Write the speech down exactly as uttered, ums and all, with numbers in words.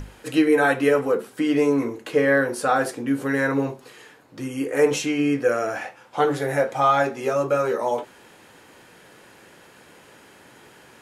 To give you an idea of what feeding and care and size can do for an animal, the Enchi, the one hundred percent het pied, the yellow belly are all